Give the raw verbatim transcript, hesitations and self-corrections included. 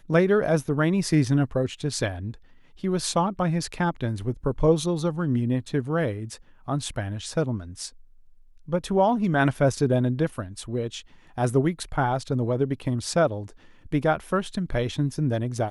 Later, as the rainy season approached its end, he was sought by his captains with proposals of remunerative raids on Spanish settlements. But to all he manifested an indifference which, as the weeks passed and the weather became settled, begot first impatience and then exasperation.